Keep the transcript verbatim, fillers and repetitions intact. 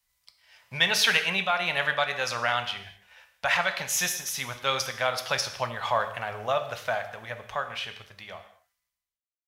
Minister to anybody and everybody that's around you, but have a consistency with those that God has placed upon your heart. And I love the fact that we have a partnership with the D R.